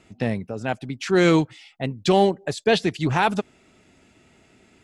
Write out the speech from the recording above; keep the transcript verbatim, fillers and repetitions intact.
thing. It doesn't have to be true. And don't, especially if you have the